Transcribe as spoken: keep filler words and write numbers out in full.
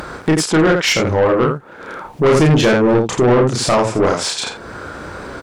Its direction, however, was in general toward the southwest.